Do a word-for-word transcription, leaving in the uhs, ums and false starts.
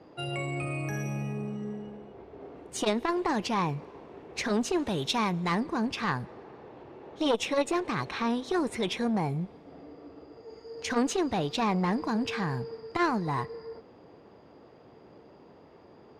前方到站，重庆北站南广场，列车将打开右侧车门。重庆北站南广场到了。